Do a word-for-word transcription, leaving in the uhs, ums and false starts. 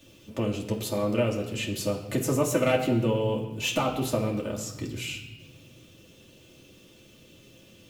Poviem, že Top San Andreas, zateším sa. Keď sa zase vrátim do štátu San Andreas, keď už